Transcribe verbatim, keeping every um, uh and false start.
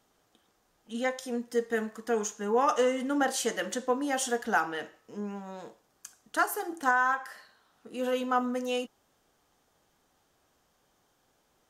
Jakim typem, to już było. Yy, numer siedem. Czy pomijasz reklamy? Yy, czasem tak, jeżeli mam mniej.